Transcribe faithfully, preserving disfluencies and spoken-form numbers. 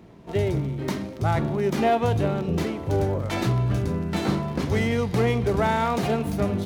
Day like we've never done before. We'll bring the rounds and some